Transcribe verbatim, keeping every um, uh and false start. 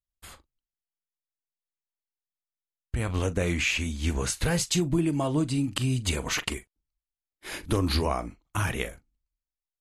Преобладающей его страстью были молоденькие девушки. Дон Жуан, ария.